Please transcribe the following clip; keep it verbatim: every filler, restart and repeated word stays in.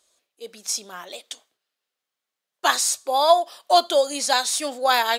et puis ti malet. Passeport, autorisation voyage